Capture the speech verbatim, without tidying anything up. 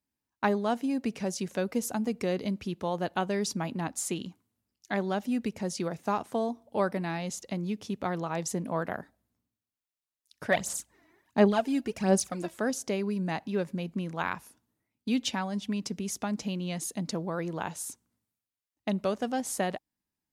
I love you because you focus on the good in people that others might not see. I love you because you are thoughtful, organized, and you keep our lives in order. Chris, I love you because from the first day we met, you have made me laugh. You challenged me to be spontaneous and to worry less. And both of us said,